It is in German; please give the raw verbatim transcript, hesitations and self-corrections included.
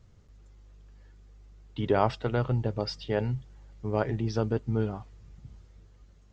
Die Darstellerin der Bastienne war Elisabeth Müller.